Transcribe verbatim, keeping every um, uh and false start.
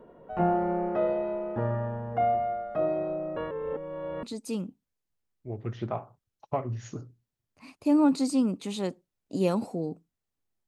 之镜，我不知道，不好意思。天空之镜就是盐湖。